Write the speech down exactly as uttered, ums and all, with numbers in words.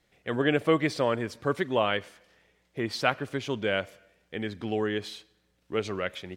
And we're going to focus on his perfect life, his sacrificial death, and his glorious resurrection.